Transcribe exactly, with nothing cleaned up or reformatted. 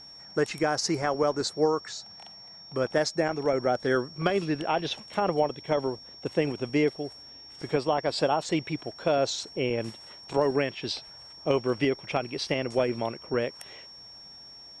let you guys see how well this works. But that's down the road right there. Mainly, I just kind of wanted to cover the thing with the vehicle because, like I said, I see people cuss and throw wrenches over a vehicle trying to get standard wave on it correct.